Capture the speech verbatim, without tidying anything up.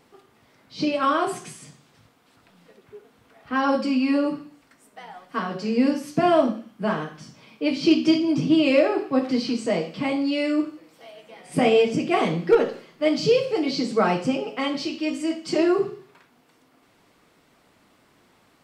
She asks, how do you spell? How do you spell that? If she didn't hear, what does she say? Can you say it again? Say it again. Good. Then she finishes writing and she gives it to